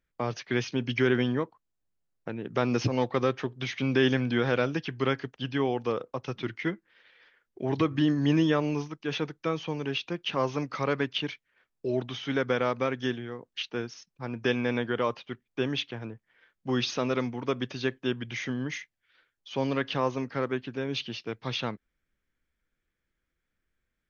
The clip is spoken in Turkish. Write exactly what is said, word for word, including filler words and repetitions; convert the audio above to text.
Artık resmi bir görevin yok. Hani ben de sana o kadar çok düşkün değilim diyor herhalde ki bırakıp gidiyor orada Atatürk'ü. Orada bir mini yalnızlık yaşadıktan sonra işte Kazım Karabekir ordusuyla beraber geliyor. İşte s- hani denilene göre Atatürk demiş ki hani bu iş sanırım burada bitecek diye bir düşünmüş. Sonra Kazım Karabekir demiş ki işte paşam